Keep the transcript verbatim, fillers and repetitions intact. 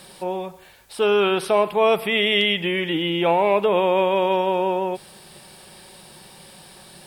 Ce sont trois filles du lion d'or.